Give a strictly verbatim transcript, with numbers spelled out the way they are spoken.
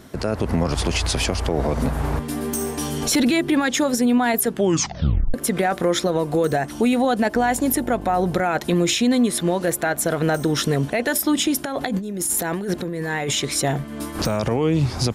Да, тут может случиться все, что угодно. Сергей Примачев занимается поиском с октября прошлого года. У его одноклассницы пропал брат, и мужчина не смог остаться равнодушным. Этот случай стал одним из самых запоминающихся. Второй